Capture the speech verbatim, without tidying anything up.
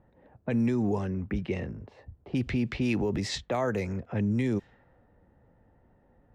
A new one begins. T P P will be starting a new